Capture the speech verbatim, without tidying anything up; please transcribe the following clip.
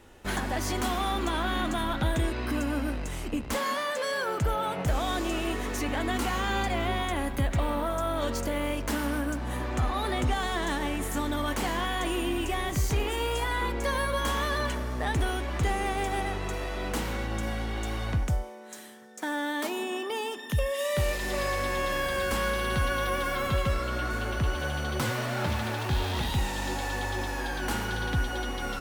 裸足のまま歩く痛むことに血が流れて落ちていくお願いその若い足跡をたどって会いに来て